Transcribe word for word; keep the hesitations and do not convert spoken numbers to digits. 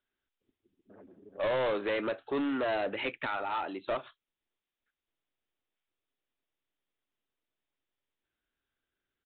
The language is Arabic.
اه زي ما تكون ضحكت على عقلي، صح؟